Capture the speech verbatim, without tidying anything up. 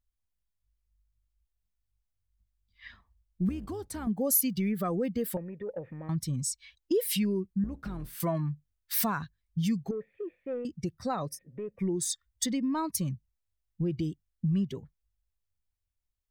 We go town go see the river wey dey for middle of mountains. If you look am from far, you go see say the clouds dey close to the mountain wey dey middle.